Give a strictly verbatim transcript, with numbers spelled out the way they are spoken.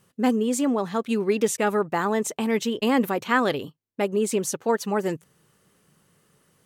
Magnesium will help you rediscover balance, energy, and vitality. Magnesium supports more than